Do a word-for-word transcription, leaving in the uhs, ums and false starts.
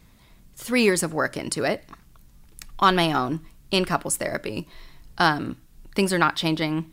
three years of work into it on my own in couples therapy. Um, things are not changing.